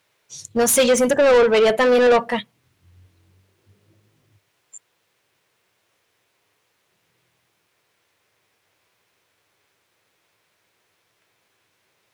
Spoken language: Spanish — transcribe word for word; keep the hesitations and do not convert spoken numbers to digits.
No sé, yo siento que me volvería también loca.